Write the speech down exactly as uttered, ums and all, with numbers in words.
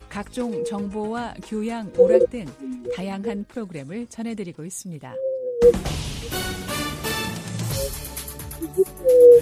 각종 정보와 교양, 오락 등 다양한 프로그램을 전해드리고 있습니다.